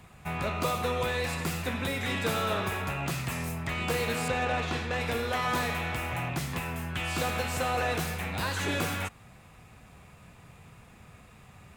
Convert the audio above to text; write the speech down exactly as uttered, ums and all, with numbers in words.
Above the waist, completely done. Later said I should make a life, something solid I should